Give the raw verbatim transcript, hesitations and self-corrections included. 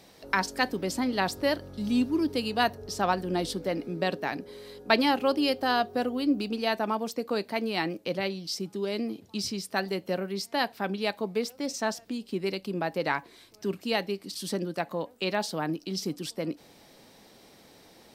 Askatu bezain laster liburutegi bat zabaldu nahi zuten bertan. Baina Rodi eta Perwin bi mila hamabosteko ekainean erail zituen ISIS talde terroristak familiako beste zazpi kiderekin batera. Turkiatik zuzendutako erasoan hil zituzten.